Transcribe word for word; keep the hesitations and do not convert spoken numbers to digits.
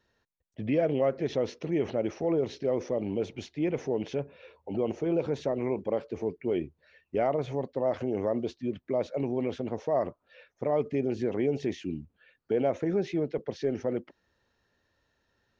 Die D R L A T sal streef na die volle herstel van misbesteede fondse om die onveilige SANRAL-brug te voltooi. Jare se vertraging en wanbestuur plaas inwoners in gevaar, veral tydens die reenseisoen. Byna vyf en sewentig persent van die